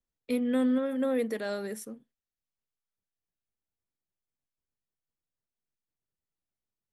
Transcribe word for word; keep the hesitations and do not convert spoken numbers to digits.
Eh, no, no, no me había enterado de eso.